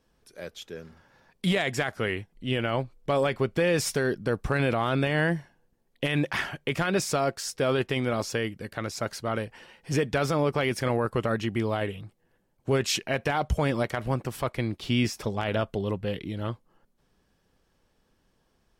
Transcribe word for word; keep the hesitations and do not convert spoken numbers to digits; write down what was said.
It's etched in. Yeah, exactly. You know, but like with this, they're they're printed on there, and it kind of sucks. The other thing that I'll say that kind of sucks about it is it doesn't look like it's going to work with R G B lighting, which at that point, like I'd want the fucking keys to light up a little bit, you know?